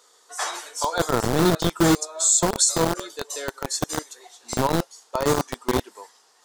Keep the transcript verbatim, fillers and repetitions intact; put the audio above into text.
However, many degrade so slowly that they are considered non-biodegradable.